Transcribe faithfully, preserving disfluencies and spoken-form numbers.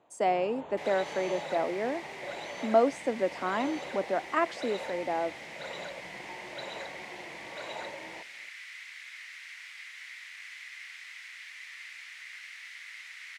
say that they're afraid of failure, most of the time, what they're actually afraid of